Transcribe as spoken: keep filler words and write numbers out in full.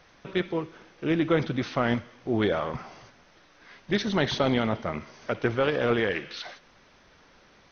people really going to define who we are. This is my son Yonatan, at a very early age.